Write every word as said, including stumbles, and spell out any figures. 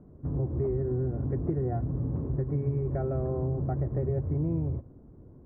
mobil kecil ya. Jadi kalau pakai stereo sini